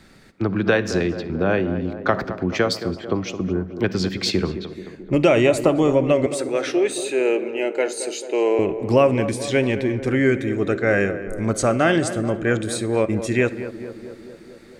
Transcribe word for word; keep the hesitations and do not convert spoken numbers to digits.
наблюдать за этим, да, и как-то поучаствовать в том, чтобы это зафиксировать. Ну да, я с тобой во многом соглашусь. Мне кажется, что главное достижение этого интервью — это его такая эмоциональность, оно прежде всего интерес